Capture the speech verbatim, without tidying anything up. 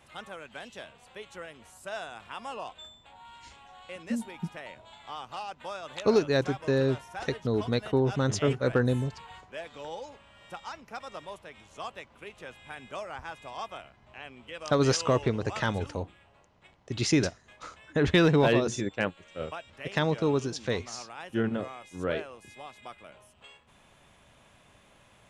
Hunter Adventures featuring Sir Hammerlock. In this week's tale, our hard-boiled hero. Oh look, they added the Technomancer, whatever her name was. Their goal? To uncover the most exotic creatures Pandora has to offer and give That was a scorpion with a camel toe. Did you see that? It really was. I didn't see the camel toe. The camel toe was its face. You're not right.